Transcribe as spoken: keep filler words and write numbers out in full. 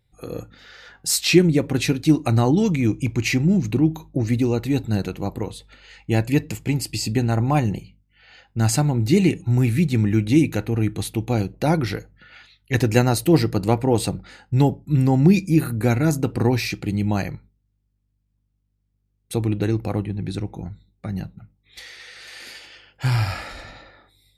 с чем я прочертил аналогию и почему вдруг увидел ответ на этот вопрос. И ответ-то, в принципе, себе нормальный. На самом деле мы видим людей, которые поступают так же. Это для нас тоже под вопросом, но, но мы их гораздо проще принимаем. Соболь ударил пародию на Безрукова. Понятно.